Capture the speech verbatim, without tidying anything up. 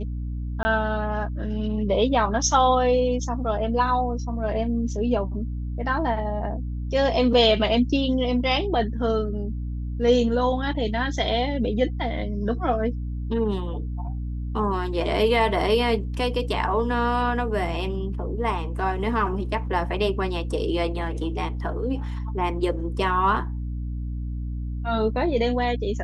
Ờ, ừm, để dầu nó sôi, xong rồi em lau, xong rồi em sử dụng. Cái đó là, chứ em về mà em chiên em rán bình thường liền luôn á thì nó sẽ bị dính, là đúng rồi. Ừ. Ờ, vậy để để cái cái chảo nó nó về em thử làm coi, nếu không thì chắc là phải đem qua nhà chị rồi nhờ chị làm thử, làm giùm cho á. Ừ, có gì đem qua chị